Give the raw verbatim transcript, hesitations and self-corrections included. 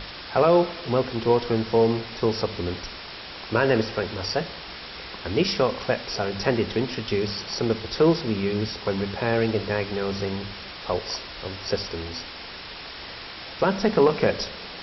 Hello and welcome to AutoInform Tool Supplement. My name is Frank Massey, and these short clips are intended to introduce some of the tools we use when repairing and diagnosing faults on systems. I'd like to take a look at